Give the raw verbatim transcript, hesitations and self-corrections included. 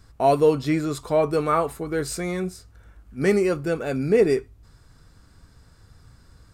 Although Jesus called them out for their sins, many of them admitted